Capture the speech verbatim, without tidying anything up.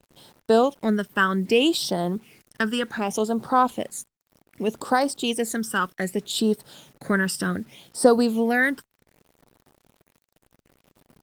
built on the foundation of the apostles and prophets, with Christ Jesus himself as the chief cornerstone. So we've learned